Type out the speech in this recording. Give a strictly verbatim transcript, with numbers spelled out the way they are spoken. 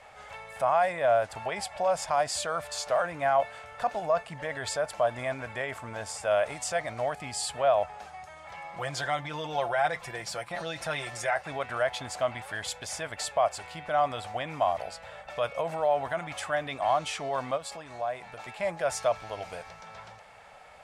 Thigh uh, to waist plus high surfed, starting out. A couple lucky bigger sets by the end of the day from this uh, eight second northeast swell. Winds are going to be a little erratic today, so I can't really tell you exactly what direction it's going to be for your specific spot, so keep an eye on those wind models. But overall, we're going to be trending onshore, mostly light, but they can gust up a little bit.